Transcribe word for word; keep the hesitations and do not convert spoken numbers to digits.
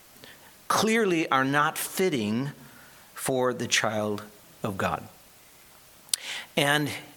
clearly are not fitting for the child of God. And